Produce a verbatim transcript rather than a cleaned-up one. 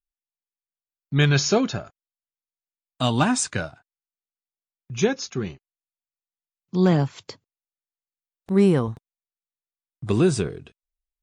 Minnesota, Alaska, Jetstream, lift, reel, blizzard.